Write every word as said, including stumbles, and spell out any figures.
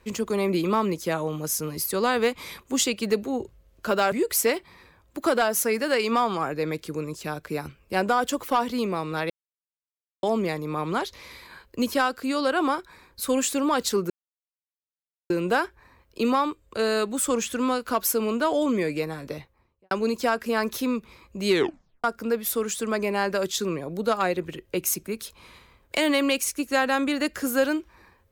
çok önemli değil. İmam nikahı olmasını istiyorlar ve bu şekilde bu kadar büyükse bu kadar sayıda da imam var demek ki bu nikah kıyan. Yani daha çok fahri imamlar, olmayan imamlar nikah kıyıyorlar ama soruşturma açıldığında imam e, bu soruşturma kapsamında olmuyor genelde. Yani bu nikah kıyan kim diye hakkında bir soruşturma genelde açılmıyor. Bu da ayrı bir eksiklik. En önemli eksikliklerden biri de kızların